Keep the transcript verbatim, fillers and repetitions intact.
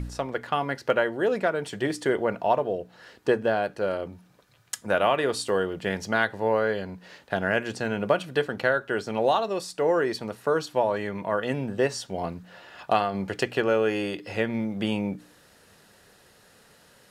some of the comics, but I really got introduced to it when Audible did that um, that audio story with James McAvoy and Tanner Edgerton and a bunch of different characters, and a lot of those stories from the first volume are in this one, um, particularly him being